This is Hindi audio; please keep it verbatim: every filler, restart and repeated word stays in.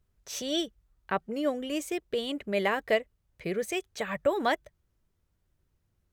छी! अपनी उँगली से पेंट मिलाकर फिर उसे चाटो मत।